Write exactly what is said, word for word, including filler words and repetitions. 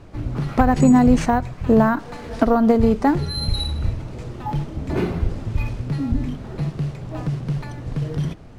Para finalizar la rondelita,